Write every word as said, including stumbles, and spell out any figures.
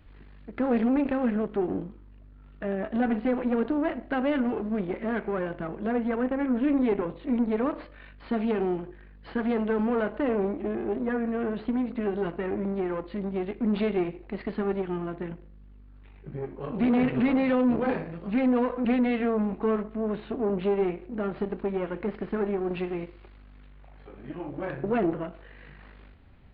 Kaues lumin kaues lutu. La vez ya ya tu tabel oui era quoi tau. La vez ya tabel une yerots, une yerots, ça vient ça vient d'un mot latin, il y a une similitude latin, une yerots, une géré. Qu'est-ce que ça veut dire en latin? Venerum, venerum corpus ungere dans cette prière. Qu'est-ce que ça veut dire ungere? Ça veut dire oindre.